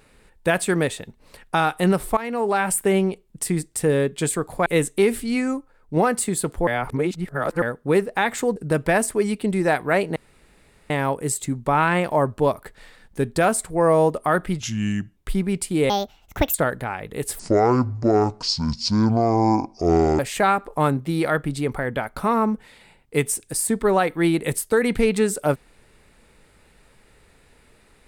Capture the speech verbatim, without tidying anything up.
That's your mission. Uh, and the final last thing to, to just request is if you want to support with actual, the best way you can do that right now is to buy our book, The Dust World R P G P B T A Quick Start Guide. It's five bucks. It's in our uh... shop on the R P G empire dot com. It's a super light read. It's thirty pages of